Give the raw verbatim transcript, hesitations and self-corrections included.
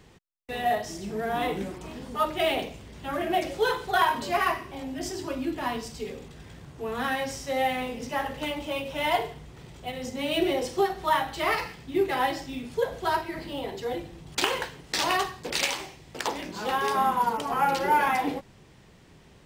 Fist, right? Okay, now we're going to make flip-flap jack, and this is what you guys do. When I say he's got a pancake head, and his name is Flip-Flap Jack, you guys, you flip-flap your hands. Ready? Flip-flap Jack. Good job. All right.